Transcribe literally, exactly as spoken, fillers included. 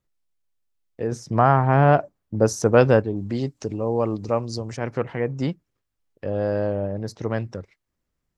اسمعها، بس بدل البيت اللي هو الدرامز ومش عارف ايه والحاجات دي، آه انسترومنتال.